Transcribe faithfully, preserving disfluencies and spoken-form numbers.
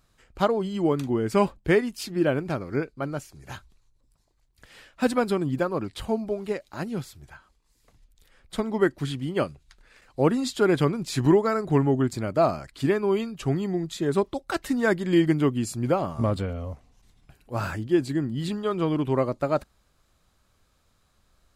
바로 이 원고에서 베리칩이라는 단어를 만났습니다. 하지만 저는 이 단어를 처음 본 게 아니었습니다. 천구백구십이 년 어린 시절에 저는 집으로 가는 골목을 지나다 길에 놓인 종이 뭉치에서 똑같은 이야기를 읽은 적이 있습니다. 맞아요. 와, 이게 지금 이십 년 전으로 돌아갔다가